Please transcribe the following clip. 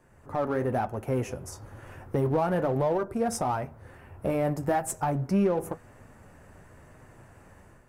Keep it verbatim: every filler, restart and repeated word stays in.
card-rated applications. They run at a lower P S I, and that's ideal for